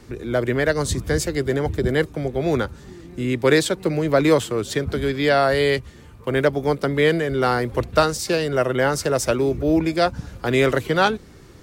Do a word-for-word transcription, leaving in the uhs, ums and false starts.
la primera consistencia que tenemos que tener como comuna. Y por eso esto es muy valioso. Siento que hoy día es poner a Pucón también en la importancia y en la relevancia de la salud pública a nivel regional.